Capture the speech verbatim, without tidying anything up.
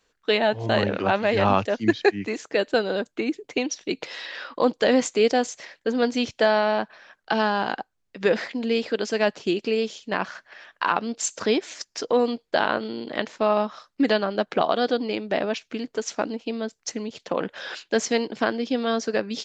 Früher Oh mein Gott, waren wir ja ja, nicht auf Teamspeak. Discord, sondern auf Teamspeak. Und da ist eh das, dass man sich da äh, wöchentlich oder sogar täglich nach abends trifft und dann einfach miteinander plaudert und nebenbei was spielt, das fand ich immer ziemlich toll. Das fin- fand ich immer sogar wichtig